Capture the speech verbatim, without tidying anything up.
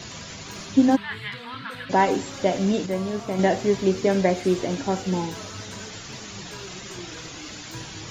He knows bikes that meet the new standards use lithium batteries and cost more.